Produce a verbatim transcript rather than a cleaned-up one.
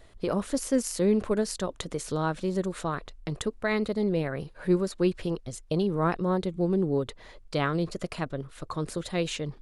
The officers soon put a stop to this lively little fight and took Brandon and Mary, who was weeping as any right-minded woman would, down into the cabin for consultation.